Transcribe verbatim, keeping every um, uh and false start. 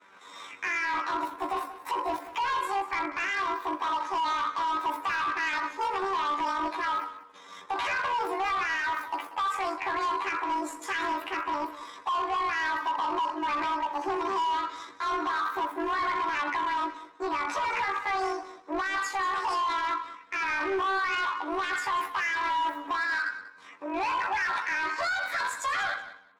Uh, and to, dis- to discourage you from buying synthetic hair and to start buying human hair again, because the companies realize, especially Korean companies, Chinese companies, they realize that they make more money with the human hair, and that since more women are going, you know, chemical-free, natural hair, um, more natural styles that look like our hair texture,